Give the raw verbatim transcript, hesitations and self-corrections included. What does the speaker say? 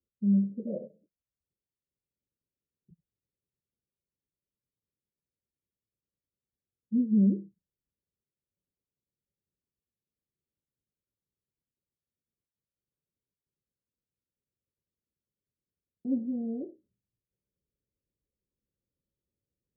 Muito curioso. Uhum. Uhum.